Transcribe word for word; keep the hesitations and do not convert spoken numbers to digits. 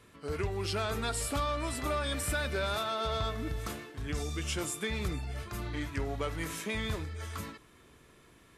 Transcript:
Ruža na stolu s brojem sedam, ljubit će s dim i ljubavni film.